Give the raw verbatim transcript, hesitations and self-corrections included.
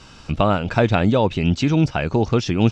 方案开展药品集中采购和使用